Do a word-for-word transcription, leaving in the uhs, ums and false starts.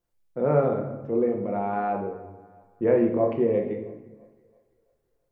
Ah, tô lembrado. E aí, qual que é? Que...